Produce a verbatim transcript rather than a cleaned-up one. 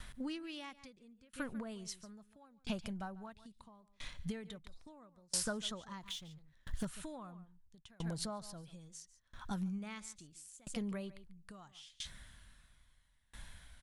We reacted in different ways from the form taken by what he called their deplorable social action. The form, the term was also his, of nasty, second-rate gush.